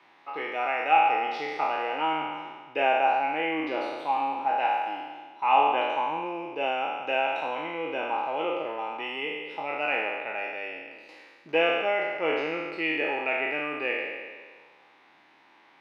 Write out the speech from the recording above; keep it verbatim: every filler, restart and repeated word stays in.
توی در اداره که چی خبريالان د بهرنیو جاسوسانو هدف دي او د قانونو د د قوانینو د ماتولو پر وړاندې خبرداری ورکړی دی. د پټ په جنوب کې د اورلګیدنو د